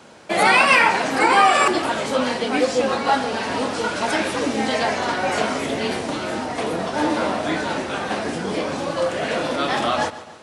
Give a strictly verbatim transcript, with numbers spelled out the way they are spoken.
이렇게 못하는 게 가장 큰 문제잖아요.